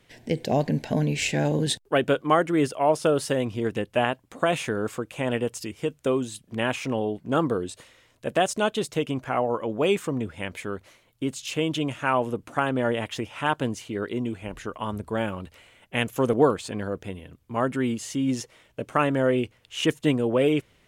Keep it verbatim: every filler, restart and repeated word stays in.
the dog and pony shows. Right, but Marjorie is also saying here that that pressure for candidates to hit those national numbers, that that's not just taking power away from New Hampshire, it's changing how the primary actually happens here in New Hampshire on the ground, and for the worse, in her opinion. Marjorie sees the primary shifting away.